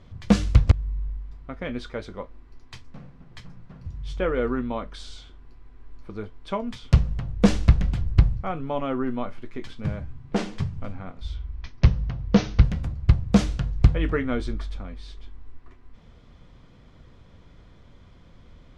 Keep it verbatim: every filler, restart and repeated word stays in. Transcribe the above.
Okay, in this case I've got stereo room mics for the toms and mono room mic for the kick, snare and hats. And you bring those into taste.